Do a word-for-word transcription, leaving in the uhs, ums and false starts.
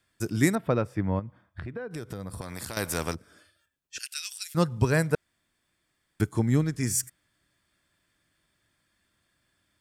לי נפל הסימון, חידד לי יותר נכון, אני חי את זה, אבל שאתה לא יכול לבנות ברנד וקומיוניטיז